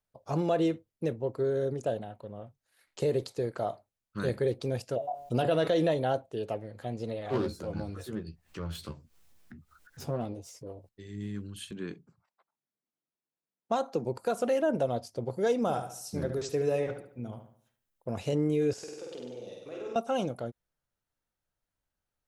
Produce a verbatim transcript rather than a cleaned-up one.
あんまりね、僕みたいなこの経歴というか、はい。略歴の人はなかなかいないなっていう多分感じがあるとそうですよね。思うんです。初めて聞きました。そうなんですよ。ええ面白い。まあ、あと僕がそれ選んだのは、ちょっと僕が今進はい。学してる大学のこの編入するときに、まあ、いろんな単位の関